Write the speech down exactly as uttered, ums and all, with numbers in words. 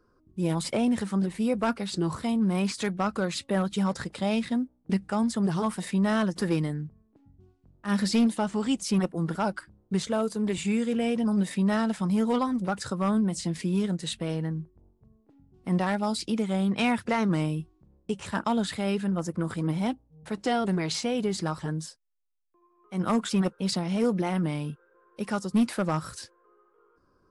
die als enige van de vier bakkers nog geen meesterbakkersspeltje had gekregen, de kans om de halve finale te winnen. Aangezien favoriet Sinep ontbrak, besloten de juryleden om de finale van Heel Holland Bakt gewoon met z'n vieren te spelen. En daar was iedereen erg blij mee. Ik ga alles geven wat ik nog in me heb, vertelde Mercedes lachend. En ook Sinep is er heel blij mee. Ik had het niet verwacht.